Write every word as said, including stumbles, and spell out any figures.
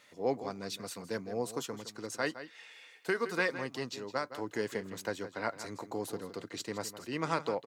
をご案内しますので、もう少しお待ちください。ということで、萌井健一郎が東京 エフエム のスタジオから全国放送でお届けしていますドリームハート。